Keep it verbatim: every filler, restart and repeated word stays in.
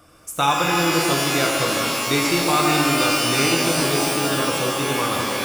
സ്ഥാപനങ്ങളുടെ സൗകര്യാർത്ഥം ദേശീയപാതയിൽ നിന്ന് നേരിട്ട് പ്രവേശിക്കുന്നതിനുള്ള സൗകര്യമാണ്